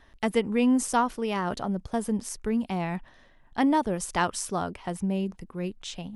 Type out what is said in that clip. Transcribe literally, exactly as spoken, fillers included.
as it rings softly out on the pleasant spring air, another stout slug has made the great chain.